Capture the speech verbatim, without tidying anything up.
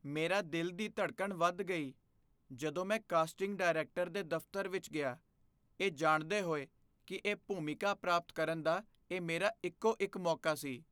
ਮੇਰਾ ਦਿਲ ਦੀ ਧੜਕਣ ਵੱਧ ਗਈ ਜਦੋਂ ਮੈਂ ਕਾਸਟਿੰਗ ਡਾਇਰੈਕਟਰ ਦੇ ਦਫ਼ਤਰ ਵਿੱਚ ਗਿਆ, ਇਹ ਜਾਣਦੇ ਹੋਏ ਕਿ ਇਹ ਭੂਮਿਕਾ ਪ੍ਰਾਪਤ ਕਰਨ ਦਾ ਇਹ ਮੇਰਾ ਇੱਕੋ ਇੱਕ ਮੌਕਾ ਸੀ।